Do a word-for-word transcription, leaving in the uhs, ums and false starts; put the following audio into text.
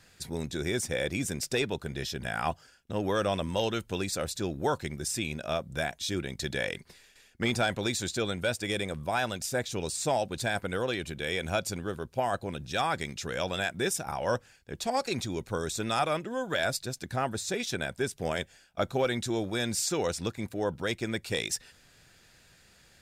wound to his head. He's in stable condition now. No word on a motive. Police are still working the scene of that shooting today. Meantime, police are still investigating a violent sexual assault which happened earlier today in Hudson River Park on a jogging trail. And at this hour, they're talking to a person not under arrest, just a conversation at this point, according to a Wynn source looking for a break in the case.